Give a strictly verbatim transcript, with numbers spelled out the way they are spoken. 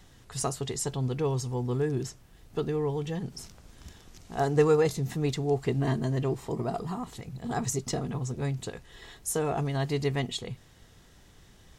because that's what it said on the doors of all the loos, but they were all gents. And they were waiting for me to walk in there, and then they'd all fall about laughing, and I was determined I wasn't going to. So, I mean, I did eventually.